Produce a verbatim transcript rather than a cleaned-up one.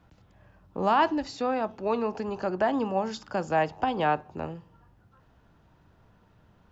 Ладно, все, я понял, ты никогда не можешь сказать, понятно.